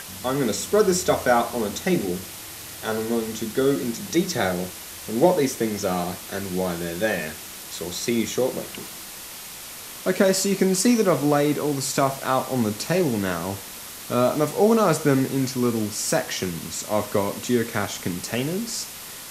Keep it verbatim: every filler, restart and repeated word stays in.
I'm going to spread this stuff out on a table, and I'm going to go into detail on what these things are and why they're there. So I'll see you shortly. Okay, so you can see that I've laid all the stuff out on the table now, uh, and I've organised them into little sections. I've got geocache containers,